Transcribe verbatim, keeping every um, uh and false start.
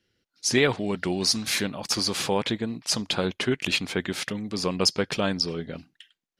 Sehr hohe Dosen führen auch zu sofortigen, zum Teil tödlichen Vergiftungen, besonders bei Kleinsäugern.